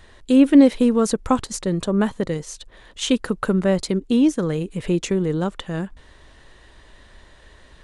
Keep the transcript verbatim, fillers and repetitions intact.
Even if he was a Protestant or Methodist, she could convert him easily if he truly loved her.